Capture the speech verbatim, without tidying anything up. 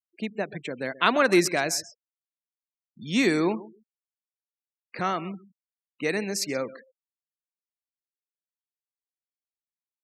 keep that picture up there. I'm one of these guys. You come, get in this yoke.